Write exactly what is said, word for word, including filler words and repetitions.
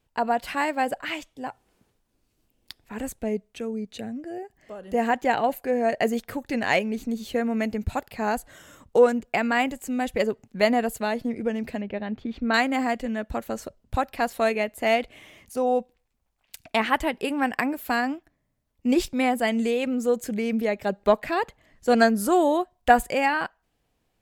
Aber teilweise, ah, ich glaube, war das bei Joey Jungle? Boah, der hat ja aufgehört, also ich gucke den eigentlich nicht, ich höre im Moment den Podcast und er meinte zum Beispiel, also wenn er das war, ich übernehme keine Garantie, ich meine, er hatte in einer Podcast-Folge erzählt, so, er hat halt irgendwann angefangen, nicht mehr sein Leben so zu leben, wie er gerade Bock hat, sondern so, dass er